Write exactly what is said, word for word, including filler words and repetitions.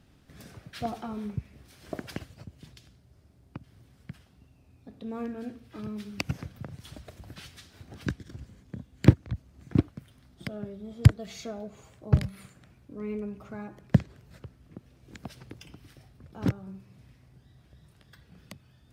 But um, at the moment, um, so this is the shelf of random crap. Um,